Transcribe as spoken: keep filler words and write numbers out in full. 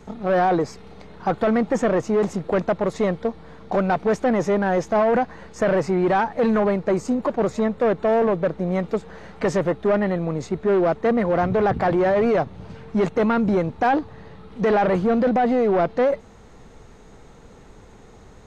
reales. Actualmente se recibe el cincuenta por ciento, con la puesta en escena de esta obra se recibirá el noventa y cinco por ciento de todos los vertimientos que se efectúan en el municipio de Iguaté, mejorando la calidad de vida. Y el tema ambiental de la región del Valle de Iguaté